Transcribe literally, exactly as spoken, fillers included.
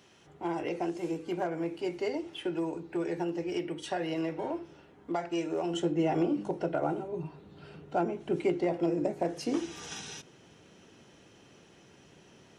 আর এখান থেকে কিভাবে আমি কেটে শুধু একটু এখান থেকে এটুকু ছাড়িয়ে নেব, বাকি অংশ দিয়ে আমি কোপ্তাটা বানাবো। তো আমি একটু কেটে আপনাদের দেখাচ্ছি।